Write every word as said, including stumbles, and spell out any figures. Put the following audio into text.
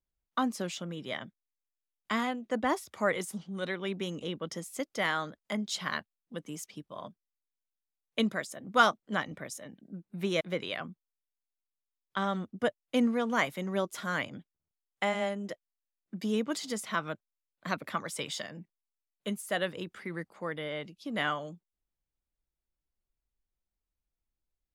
on social media. And the best part is literally being able to sit down and chat with these people in person. Well, not in person, via video, um, but in real life, in real time, and be able to just have a have a conversation instead of a pre-recorded, you know,